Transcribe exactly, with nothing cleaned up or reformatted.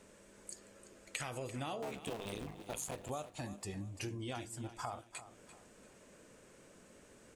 Cafodd naw oedolyn a phedwar plentyn driniaeth yn y parc.